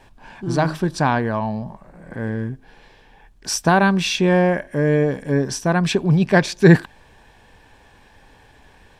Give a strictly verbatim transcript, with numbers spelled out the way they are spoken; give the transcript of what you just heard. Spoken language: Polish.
hmm. zachwycają. Staram się, staram się unikać tych